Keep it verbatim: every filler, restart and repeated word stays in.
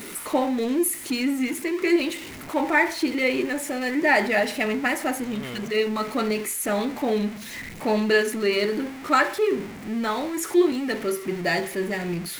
comuns que existem, porque a gente compartilha aí nacionalidade. Eu acho que é muito mais fácil a gente hum. fazer uma conexão com, com o brasileiro. Claro que não excluindo a possibilidade de fazer amigos